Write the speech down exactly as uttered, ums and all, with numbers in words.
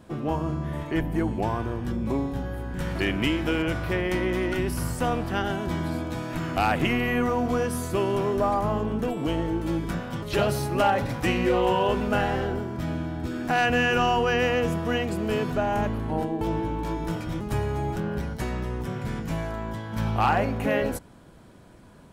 one if you wanna move. In either case, sometimes I hear a whistle on the wind, just like the old man, and it always brings me back home. I can't